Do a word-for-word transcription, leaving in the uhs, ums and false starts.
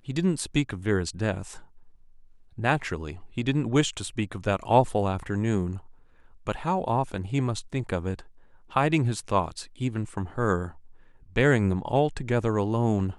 He didn't speak of Vera's death. Naturally, he didn't wish to speak of that awful afternoon, but how often he must think of it, hiding his thoughts even from her, bearing them all together alone.